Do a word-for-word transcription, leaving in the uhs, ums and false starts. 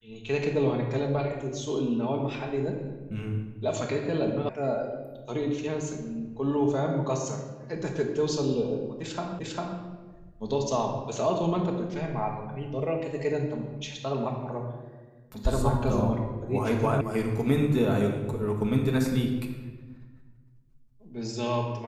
يعني كده كده لو هنتكلم بقى على حته السوق اللي هو المحلي ده، امم. لا فكده كده الادمغه الطريق اللي فيها س- كله فاهم مكسر. انت ت- توصل وتفهم تفهم الموضوع صعب، بس اه طول ما انت بتتفاهم مع العميل بره كده كده انت مش هيشتغل معاك مره، هيشتغل معاك بالظبط كذا اه. مره، فدي وهي فدي وهي- وهيريكومند هيريكومند ناس ليك. بالظبط.